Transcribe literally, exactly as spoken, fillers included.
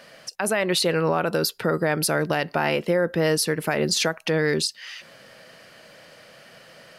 As I understand it, a lot of those programs are led by therapists, certified instructors.